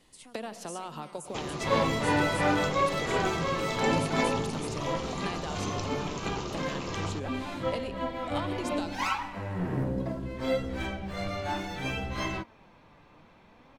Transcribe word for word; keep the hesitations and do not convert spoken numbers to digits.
Perässä laahaa koko ajan. Näitä asioita tänään kysyä. Eli ahdistaa...